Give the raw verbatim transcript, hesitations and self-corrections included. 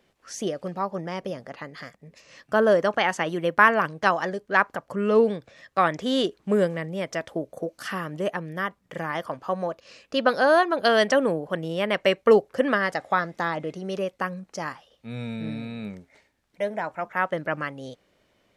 เสียคุณพ่อคุณแม่ไปอย่างกระทันหันก็เลยต้องไปอาศัยอยู่ในบ้านหลังเก่าอันลึกลับกับคุณลุงก่อนที่เมืองนั้นเนี่ยจะถูกคุกคามด้วยอำนาจร้ายของพ่อมดที่บังเอิญบังเอิญเจ้าหนูคนนี้เนี่ยไปปลุกขึ้นมาจากความตายโดยที่ไม่ได้ตั้งใจเรื่องราวคร่าวๆเป็นประมาณนี้